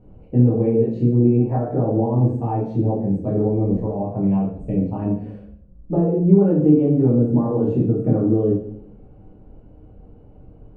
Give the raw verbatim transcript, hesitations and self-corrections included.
in the way that she's a leading character alongside She-Hulk and Spider-Woman, which are all coming out at the same time. But if you want to dig into a Miz Marvel issue that's going to really